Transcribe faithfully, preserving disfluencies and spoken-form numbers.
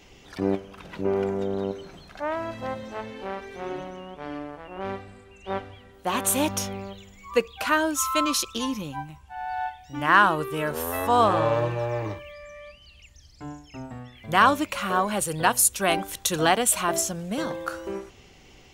That's it. The cows finish eating. Now they're full. Now the cow has enough strength to let us have some milk.